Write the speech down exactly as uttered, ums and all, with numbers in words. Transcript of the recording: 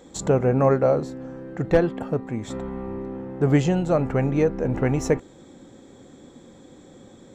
Sister Renoldas to tell her priest. The visions on twentieth and twenty-second